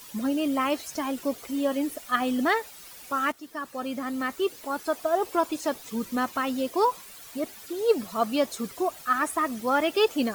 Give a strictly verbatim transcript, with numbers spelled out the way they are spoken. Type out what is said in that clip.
मैले लाइफस्टाइलको क्लियरेन्स आइलमा पार्टीका परिधानमाथि पचहत्तर प्रतिशत छुटमा पाइएको यति भव्य छुटको आशा गरेकै थिइनँ।